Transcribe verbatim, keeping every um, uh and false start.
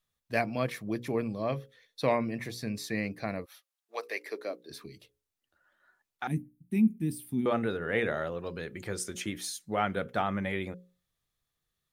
that much with Jordan Love. So I'm interested in seeing kind of what they cook up this week. I think this flew under the radar a little bit because the Chiefs wound up dominating